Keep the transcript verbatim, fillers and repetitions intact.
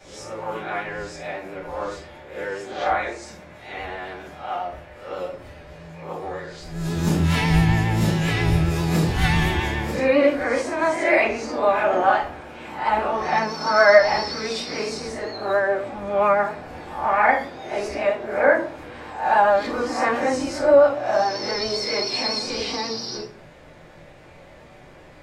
The forty-niners, and of course there's the Giants and uh, the, the Warriors. During the first semester, I used to go out a lot, and and for and to reach places that were more hard, I used to get blurred. Uh, to go to San Francisco, uh, there is a train station